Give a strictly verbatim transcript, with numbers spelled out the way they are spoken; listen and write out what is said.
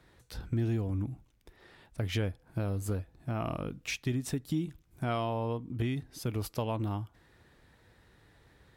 milionů. Takže ze čtyřiceti by se dostala na